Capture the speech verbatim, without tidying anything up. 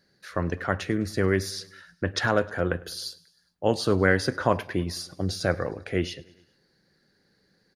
from the cartoon series Metalocalypse also wears a codpiece on several occasions.